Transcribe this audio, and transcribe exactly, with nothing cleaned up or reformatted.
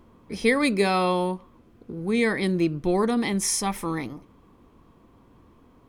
Here we go. We are in the boredom and suffering.